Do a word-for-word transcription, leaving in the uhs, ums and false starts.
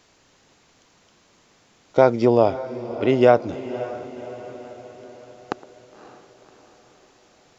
Как дела? Приятно.